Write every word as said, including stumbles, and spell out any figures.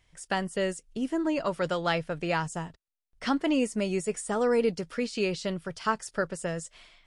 expenses evenly over the life of the asset. Companies may use accelerated depreciation for tax purposes,